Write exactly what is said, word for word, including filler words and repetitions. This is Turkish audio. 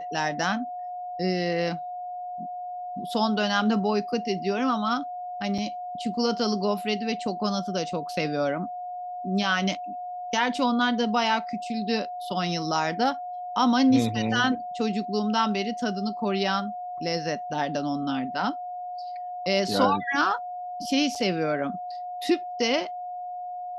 lezzetlerden. Ee, son dönemde boykot ediyorum ama hani çikolatalı gofreti ve çokonatı da çok seviyorum. Yani gerçi onlar da bayağı küçüldü son yıllarda ama nispeten hı hı. çocukluğumdan beri tadını koruyan lezzetlerden onlar da. Ee, yani... Sonra şeyi seviyorum. Tüpte